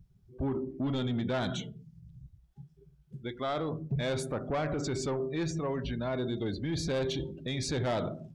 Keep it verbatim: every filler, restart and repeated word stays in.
por unanimidade. Declaro esta quarta sessão extraordinária de dois mil e sete encerrada.